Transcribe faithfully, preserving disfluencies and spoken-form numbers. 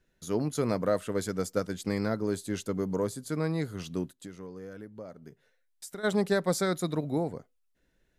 Зумца, набравшегося достаточной наглости, чтобы броситься на них, ждут тяжелые алебарды. Стражники опасаются другого.